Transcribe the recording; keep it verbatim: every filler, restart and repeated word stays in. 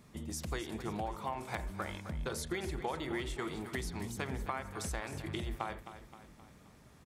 displayed into a more compact frame. The screen-to-body ratio increased from seventy-five percent to eighty-five percent.